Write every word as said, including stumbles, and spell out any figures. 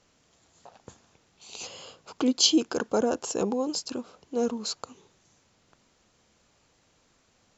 включи корпорация монстров на русском